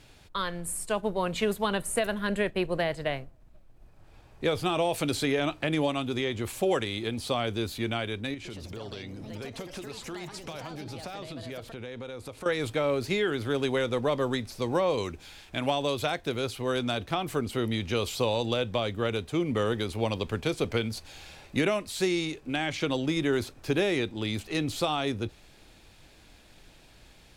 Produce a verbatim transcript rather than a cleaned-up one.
unstoppable, and she was one of seven hundred people there today. Yeah, it's not often to see anyone under the age of forty inside this United Nations building. They took to the streets by hundreds of thousands yesterday, but as the phrase goes, here is really where the rubber meets the road. And while those activists were in that conference room you just saw, led by Greta Thunberg as one of the participants, you don't see national leaders today, at least, inside the